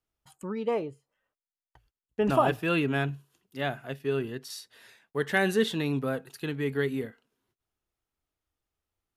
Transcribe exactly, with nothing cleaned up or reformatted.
three days. It's been no, fun. I feel you, man. Yeah, I feel you. It's we're transitioning, but it's going to be a great year.